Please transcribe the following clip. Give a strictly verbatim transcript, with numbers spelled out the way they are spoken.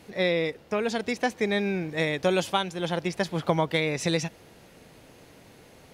Eh, todos los artistas tienen, eh, todos los fans de los artistas, pues como que se les